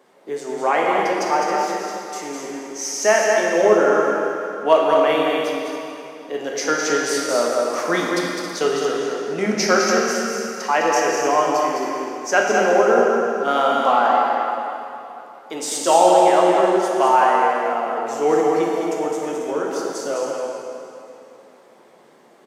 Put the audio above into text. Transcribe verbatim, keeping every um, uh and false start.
is writing to Titus to set in order what remained in the churches of Crete. So these are new churches. Titus has gone to set them in order um, by installing elders, by uh, exhorting people towards good works. And so